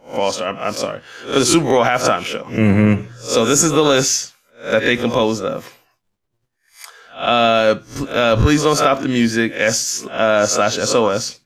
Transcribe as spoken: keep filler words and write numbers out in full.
Oh, sorry, I'm, I'm sorry. For the Super Bowl halftime show. Mm-hmm. So this is the list that they composed of. Uh, uh, Please Don't Stop the Music, S uh, slash S O S.